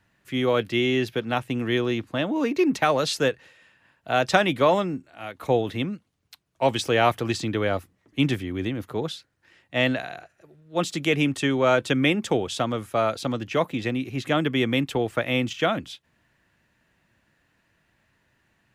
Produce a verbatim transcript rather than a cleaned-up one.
a few ideas, but nothing really planned. Well, he didn't tell us that uh, Tony Gollan uh, called him, obviously after listening to our interview with him, of course, and uh, wants to get him to uh, to mentor some of uh, some of the jockeys, and he, he's going to be a mentor for Ange Jones.